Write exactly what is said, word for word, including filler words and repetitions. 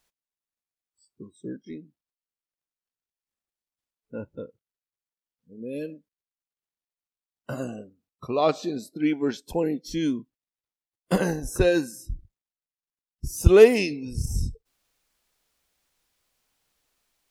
Still searching? Amen. Colossians three verse twenty-two says, slaves,